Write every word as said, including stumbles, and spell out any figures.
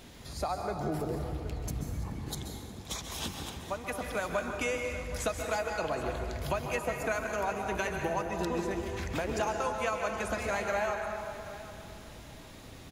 साथ में घूम रहे हैं। वन के सब्सक्राइब वन के सब्सक्राइबर करवाइए, वन के सब्सक्राइबर करवा दीजिए गाइस बहुत ही जल्दी से। मैं चाहता हूं कि आप वन के सब्सक्राइब कराएं।